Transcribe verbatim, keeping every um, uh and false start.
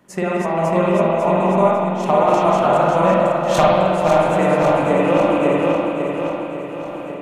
সিয়াম পালন করল অন্তঃপর শাওয়াল মাস রাজা করে শাওয়াল ছয়